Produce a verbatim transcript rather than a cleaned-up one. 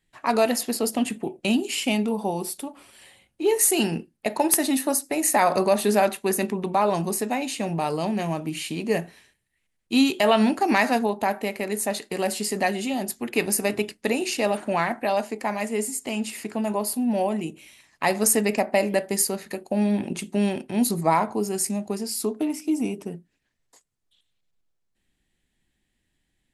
Agora as pessoas estão, tipo, enchendo o rosto. E assim, é como se a gente fosse pensar. Eu gosto de usar, tipo, o exemplo do balão. Você vai encher um balão, né? Uma bexiga. E ela nunca mais vai voltar a ter aquela essa- elasticidade de antes, porque você vai ter que preencher ela com ar para ela ficar mais resistente, fica um negócio mole. Aí você vê que a pele da pessoa fica com, tipo, um- uns vácuos, assim, uma coisa super esquisita.